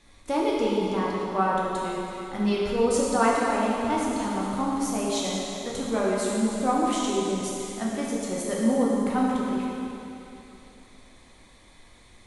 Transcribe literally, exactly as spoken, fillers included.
Then the Dean had added a word or two, and the applause had died away in a pleasant hum of conversation that arose from the throng of students and visitors that more than comfortably